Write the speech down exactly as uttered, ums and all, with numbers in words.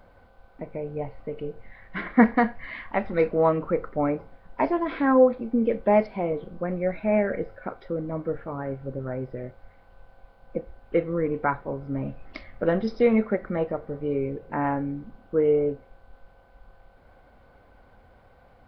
Okay, yes, Ziggy. I have to make one quick point. I don't know how you can get bedhead when your hair is cut to a number five with a razor. It, it really baffles me. But I'm just doing a quick makeup review um, with